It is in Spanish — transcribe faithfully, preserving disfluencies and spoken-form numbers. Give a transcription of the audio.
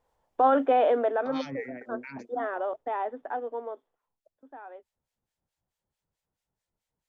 Porque en verdad me Ay, ay, emociona ay, ay. demasiado. O sea, eso es algo como, tú sabes.